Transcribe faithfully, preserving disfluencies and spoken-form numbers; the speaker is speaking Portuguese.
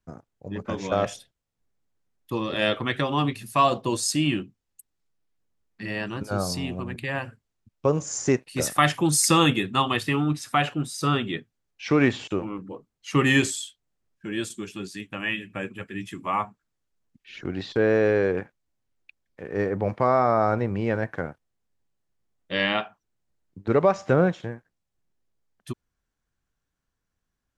Ah, uma Pipa eu cachaça. gosto. To- é, como é que é o nome que fala? Toucinho? É, não é toucinho, como é Não. que é? Que se Panceta. faz com sangue. Não, mas tem um que se faz com sangue. Chouriço. O- Chouriço. Chouriço gostosinho também, pra- de aperitivar. Chouriço é, é, é bom pra anemia, né, cara? É. Dura bastante, né?